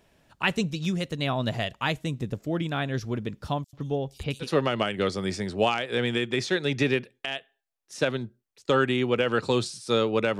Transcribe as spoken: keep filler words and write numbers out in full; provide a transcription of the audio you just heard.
I think that you hit the nail on the head. I think that the 49ers would have been comfortable picking. That's where my mind goes on these things. Why? I mean, they, they certainly did it at seven thirty, whatever, close to whatever.